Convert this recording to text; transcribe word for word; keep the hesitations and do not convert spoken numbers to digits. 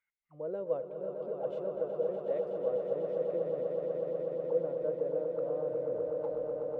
मला वाटलं की अशा प्रकारे टॅक्स वाचवू शकेल, पण आता त्याला काही